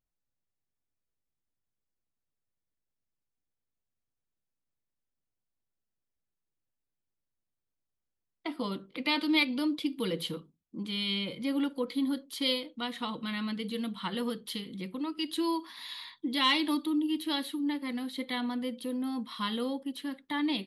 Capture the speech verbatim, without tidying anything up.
দেখো, এটা তুমি একদম ঠিক বলেছো যে যেগুলো কঠিন হচ্ছে বা সহ মানে আমাদের জন্য ভালো হচ্ছে, যে কোনো কিছু যাই নতুন কিছু আসুক না কেন সেটা আমাদের জন্য ভালো কিছু একটা আনে,